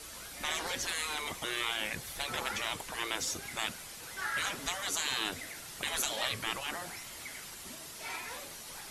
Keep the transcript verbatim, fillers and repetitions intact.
Every time I think of a joke premise that there was a there was a light bedwetter.